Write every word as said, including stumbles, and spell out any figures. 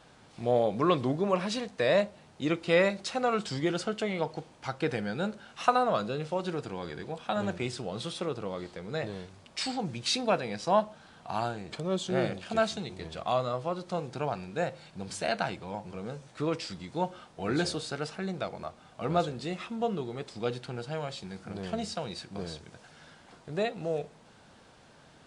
뭐 물론 녹음을 하실 때 이렇게 채널을 두 개를 설정해 갖고 받게 되면은 하나는 완전히 퍼즈로 들어가게 되고 하나는 네. 베이스 원소스로 들어가기 때문에 네. 추후 믹싱 과정에서 아 편할 수는 네, 편할 수는 있겠죠. 네. 아 나 퍼즈톤 들어봤는데 너무 세다 이거. 음. 그러면 그걸 죽이고 원래 그렇죠. 소스를 살린다거나 얼마든지 한 번 녹음에 두 가지 톤을 사용할 수 있는 그런 네. 편의성은 있을 것 네. 같습니다. 근데 뭐